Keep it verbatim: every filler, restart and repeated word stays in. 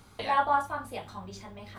แล้วบอสฟังเสียงของดิฉันไหมคะ